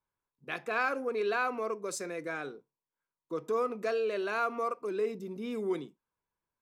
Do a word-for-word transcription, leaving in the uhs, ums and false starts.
Dakar woni laamorgo Senegal, ko toon galle laamorɗo leydi ndi woni.